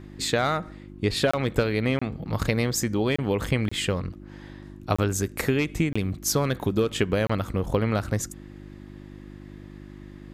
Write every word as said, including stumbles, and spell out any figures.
אישה, ישר מתארגנים, מכינים סידורים והולכים לישון. אבל זה קריטי למצוא נקודות שבהם אנחנו יכולים להכניס